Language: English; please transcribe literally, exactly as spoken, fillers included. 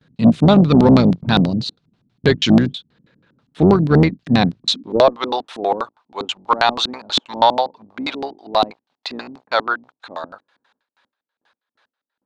In front of the royal palace, pictures. Four great cats. Vaudeville four was browsing a small beetle-like tin-covered car.